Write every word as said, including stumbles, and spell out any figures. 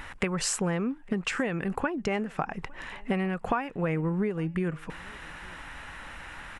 They were slim and trim and quite dandified, and in a quiet way were really beautiful.